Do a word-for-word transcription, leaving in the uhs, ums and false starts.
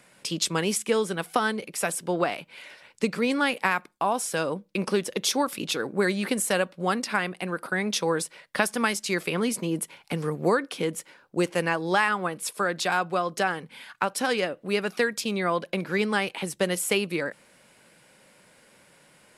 Teach money skills in a fun, accessible way. The Greenlight app also includes a chore feature where you can set up one-time and recurring chores customized to your family's needs and reward kids with an allowance for a job well done. I'll tell you, we have a thirteen-year-old and Greenlight has been a savior.